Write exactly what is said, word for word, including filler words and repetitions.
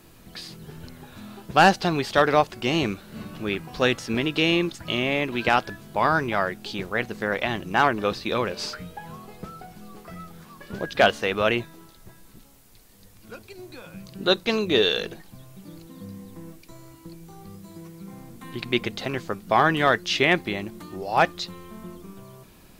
Last time we started off the game, we played some mini games and we got the barnyard key right at the very end. And now we're gonna go see Otis. What you gotta say, buddy? Looking good. Looking good. You can be a contender for Barnyard Champion. What?